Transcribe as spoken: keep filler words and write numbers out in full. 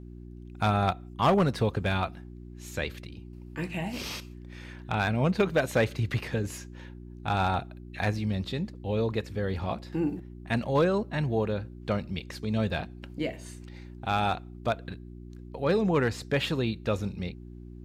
Uh, I want to talk about safety. Okay. Uh, and I want to talk about safety because, uh, as you mentioned, oil gets very hot. Mm. And oil and water don't mix. We know that. Yes. Uh, but oil and water especially doesn't mix.